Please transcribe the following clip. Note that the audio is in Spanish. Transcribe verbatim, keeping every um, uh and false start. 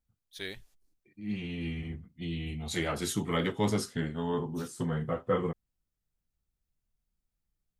Sí. y, y no sé, a veces subrayo cosas que digo, esto me va a impactar.